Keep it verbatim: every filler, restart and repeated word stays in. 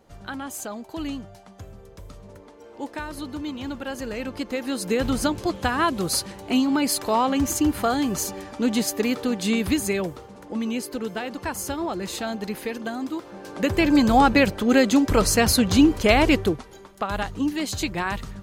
A Nação Colim. O caso do menino brasileiro que teve os dedos amputados em uma escola em Sinfãs, no distrito de Viseu. O ministro da Educação, Alexandre Fernando, determinou a abertura de um processo de inquérito para investigar